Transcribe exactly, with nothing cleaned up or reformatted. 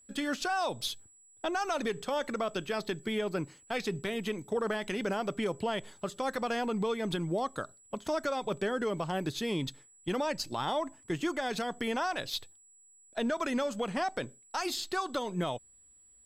to yourselves. And I'm not even talking about the Justin Fields and Tyson Bagent quarterback and even on-the-field play. Let's talk about Allen Williams and Walker. Let's talk about what they're doing behind the scenes. You know why it's loud? Because you guys aren't being honest. And nobody knows what happened. I still don't know.